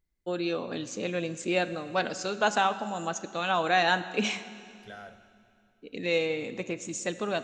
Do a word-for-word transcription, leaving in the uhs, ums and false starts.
purgatorio, el cielo, el infierno. Bueno, eso es basado como más que todo en la obra de Dante, Claro. de, de que existe el purgatorio